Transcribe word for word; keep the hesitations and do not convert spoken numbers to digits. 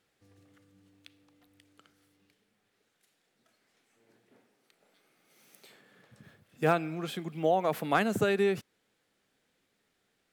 Ja, einen wunderschönen guten Morgen auch von meiner Seite.